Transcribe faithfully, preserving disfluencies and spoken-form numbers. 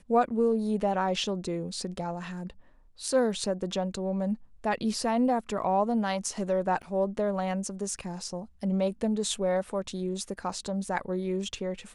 What will ye that I shall do? said Galahad. Sir, said the gentlewoman, that ye send after all the knights hither that hold their lands of this castle, and make them to swear for to use the customs that were used heretofore.